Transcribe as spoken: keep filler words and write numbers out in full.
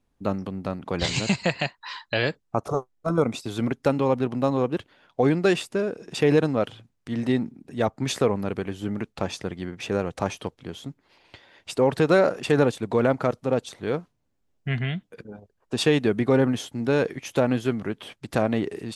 bundan golemler. Evet. Hatırlamıyorum işte Zümrüt'ten de olabilir, bundan da olabilir. Oyunda işte şeylerin var. Bildiğin yapmışlar onları böyle zümrüt taşları gibi bir şeyler var. Taş topluyorsun. İşte ortaya da şeyler açılıyor. Golem kartları açılıyor. Hı hı. İşte şey diyor bir golemin üstünde üç tane zümrüt, bir tane